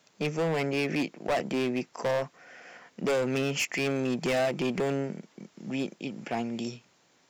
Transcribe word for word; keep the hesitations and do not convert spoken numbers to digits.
even when they read what they call the mainstream media they don't read IT blindly